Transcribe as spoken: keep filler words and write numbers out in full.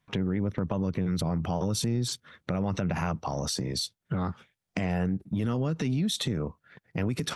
to agree with Republicans on policies, but I want them to have policies. Uh. And you know what? They used to. And we could